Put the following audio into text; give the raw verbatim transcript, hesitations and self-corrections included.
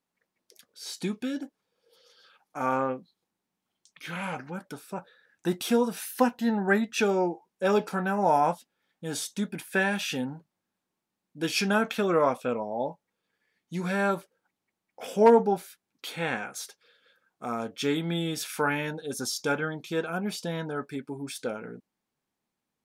stupid. Uh, God, what the fuck? They killed fucking Rachel Ellie Cornell off in a stupid fashion. They should not kill her off at all. You have horrible f cast. Uh, Jamie's friend is a stuttering kid. I understand there are people who stutter.